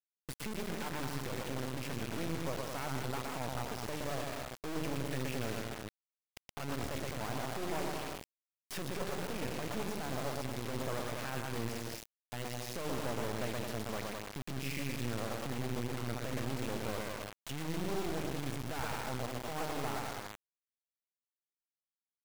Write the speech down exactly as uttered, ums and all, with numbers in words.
A few different avenues to go. Do you want to finish on your screen, plus tab, the laptop, have the saver, or do you want to finish, you know, on the safe line? I feel like, so to go from here, I do understand that obviously the Race Director has this, and it's so well made in terms of like, you can choose, you know, a movie and a play movie or whatever. Do you really want to use that on the final lap